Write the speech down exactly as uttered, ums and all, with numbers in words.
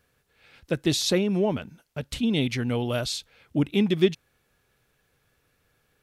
that this same woman, a teenager no less, would individually